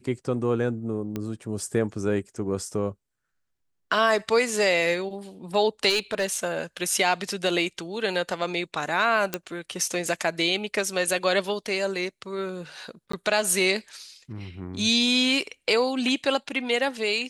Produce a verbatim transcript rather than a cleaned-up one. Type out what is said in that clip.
que que tu andou lendo no- nos últimos tempos aí que tu gostou? Ai, pois é, eu voltei para essa, para esse hábito da leitura, né? Eu estava meio parada por questões acadêmicas, mas agora eu voltei a ler por, por prazer. Uhum. E eu li pela primeira vez